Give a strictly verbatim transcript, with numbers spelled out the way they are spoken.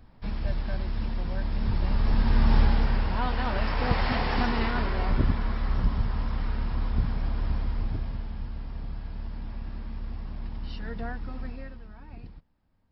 That's how these people working today. I don't know, there's still people coming out of there. Sure dark over here to the right.